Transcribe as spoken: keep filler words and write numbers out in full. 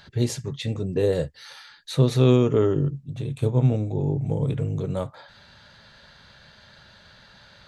페이스북 친구인데 소설을 이제 교보문고 뭐 이런 거나